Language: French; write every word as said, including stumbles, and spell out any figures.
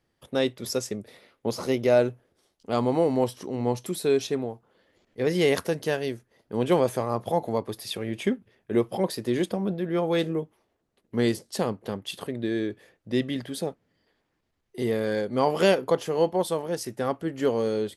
Fortnite, tout ça, c'est, on se régale. À un moment, on mange, on mange tous euh, chez moi. Et vas-y, il y a Ayrton qui arrive. Et on dit, on va faire un prank qu'on va poster sur YouTube. Et le prank, c'était juste en mode de lui envoyer de l'eau. Mais tiens, un, un petit truc de débile, tout ça. Et euh, mais en vrai, quand tu repenses, en vrai, c'était un peu dur. euh,